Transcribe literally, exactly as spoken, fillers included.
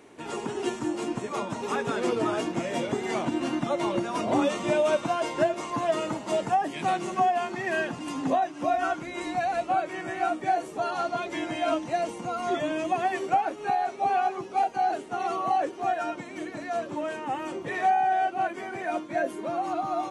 Fiesta,